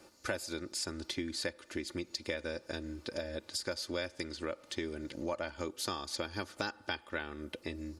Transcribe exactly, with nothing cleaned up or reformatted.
presidents and the two secretaries meet together and uh, discuss where things are up to and what our hopes are. So I have that background in